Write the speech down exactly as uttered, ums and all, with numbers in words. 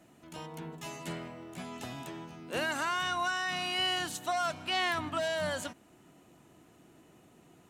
The highway is for gamblers.